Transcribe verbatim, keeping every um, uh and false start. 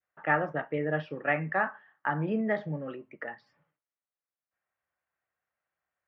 arcades de pedra sorrenca amb llindes monolítiques.